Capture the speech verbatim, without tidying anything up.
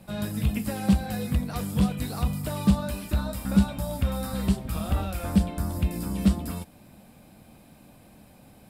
من أصوات الأبطال تفهم ما يقال.